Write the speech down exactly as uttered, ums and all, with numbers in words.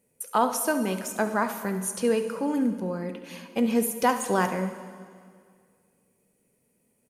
Also makes a reference to a cooling board in his death letter.